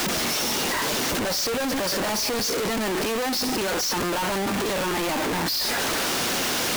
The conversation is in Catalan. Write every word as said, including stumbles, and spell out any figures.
Les seves desgràcies eren antigues i els semblaven irremeiables.